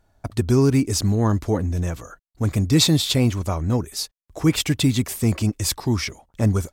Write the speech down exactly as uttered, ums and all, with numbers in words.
Adaptability is more important than ever. When conditions change without notice, quick strategic thinking is crucial. And with